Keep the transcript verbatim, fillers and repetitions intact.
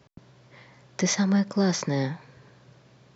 ты самая классная